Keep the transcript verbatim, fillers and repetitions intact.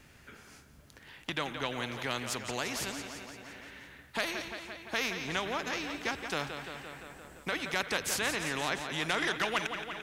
You don't go in guns a-blazing. Hey, hey, you know what? Hey, you got, uh, no, you got that sin in your life. You know you're going